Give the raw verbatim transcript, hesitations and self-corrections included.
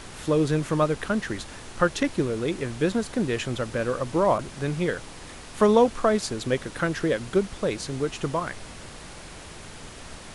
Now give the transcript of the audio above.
flows in from other countries, particularly if business conditions are better abroad than here. For low prices make a country a good place in which to buy.